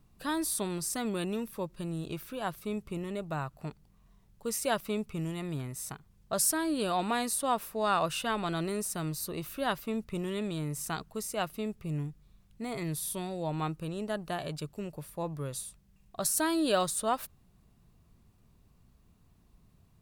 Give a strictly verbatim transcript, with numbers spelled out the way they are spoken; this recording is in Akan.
Kansom sɛ mmaranimfo panyin efiri afempinu ne baako kosi afempinu ne mmiɛnsa. Ɔsan yɛ ɔman soafo a ɔhwɛ amano ne nsɛm so efiri afempinu ne mmiɛnsa kosi afempinu ne nson wɔ ɔmanpanyin dada Agyekum Kufuor brɛ so. Ɔsan yɛ ɔsoafo